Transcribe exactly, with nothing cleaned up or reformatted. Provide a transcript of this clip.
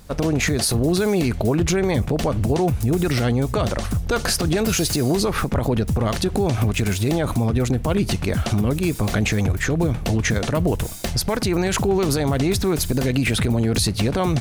Сотрудничает с вузами и колледжами по подбору и удержанию кадров. Так, студенты шести вузов проходят практику в учреждениях молодежной политики. Многие по окончании учебы получают работу. Спортивные школы взаимодействуют с педагогическим университетом